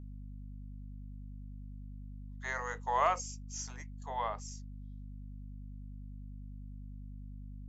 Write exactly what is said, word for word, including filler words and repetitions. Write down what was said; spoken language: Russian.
первый класс slick класс